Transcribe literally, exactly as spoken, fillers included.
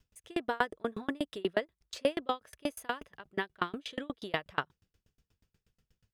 इसके बाद उन्होंने केवल छह बॉक्स के साथ अपना काम शुरू किया था।